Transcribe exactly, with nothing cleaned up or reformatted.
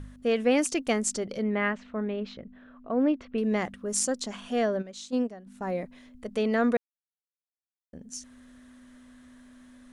They advanced against it in mass formation, only to be met with such a hail of machine gun fire that they numbered thousands.